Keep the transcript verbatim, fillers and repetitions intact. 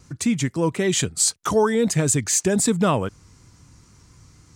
strategic locations. Corient has extensive knowledge